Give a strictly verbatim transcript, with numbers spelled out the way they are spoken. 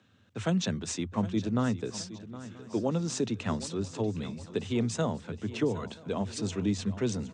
The French embassy promptly denied this, but one of the city councillors told me that he himself had procured the officer's release from prison.